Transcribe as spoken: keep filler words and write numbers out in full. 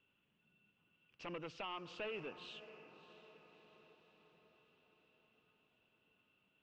Some of the Psalms say this.